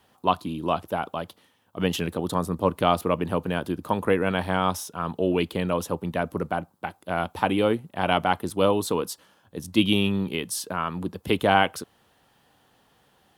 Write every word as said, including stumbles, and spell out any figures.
lucky like that. Like I mentioned a couple of times on the podcast, but I've been helping out do the concrete around our house. Um, all weekend I was helping Dad put a back, back uh, patio out our back as well. So it's it's digging, it's um, with the pickaxe.